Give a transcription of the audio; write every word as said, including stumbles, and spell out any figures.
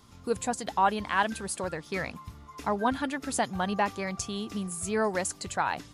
who have trusted Audient Adam to restore their hearing. Our one hundred percent money-back guarantee means zero risk to try.